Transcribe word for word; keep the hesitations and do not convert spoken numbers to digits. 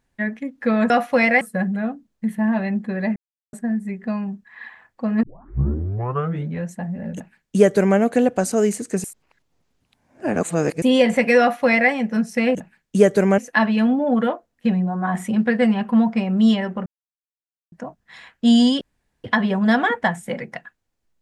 Pero qué cosa. Afuera esas, ¿no? Esas aventuras, cosas así con, con maravillosas, de verdad. ¿Y a tu hermano qué le pasó? Dices que se... Claro, fue de que... Sí, él se quedó afuera y entonces ¿Y a tu hermano? había un muro que mi mamá siempre tenía como que miedo por esto, y había una mata cerca.